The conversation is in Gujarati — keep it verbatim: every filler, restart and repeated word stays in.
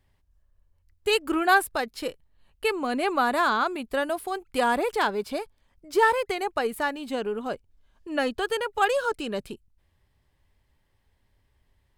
તે ઘૃણાસ્પદ છે કે મને મારા આ મિત્રનો ફોન ત્યારે જ આવે છે જ્યારે તેને પૈસાની જરૂર હોય, નહીં તો તેને પડી હોતી નથી.